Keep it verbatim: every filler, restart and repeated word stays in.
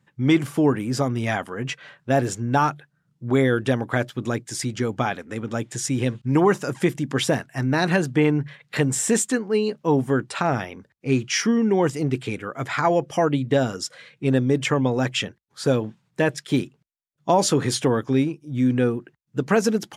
mid-forties on the average. That is not where Democrats would like to see Joe Biden. They would like to see him north of fifty percent. And that has been consistently over time a true north indicator of how a party does in a midterm election. So that's key. Also, historically, you note the president's